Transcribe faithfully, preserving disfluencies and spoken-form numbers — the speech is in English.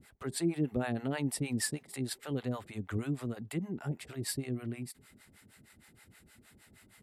preceded by a nineteen sixties Philadelphia groover that didn't actually see a release.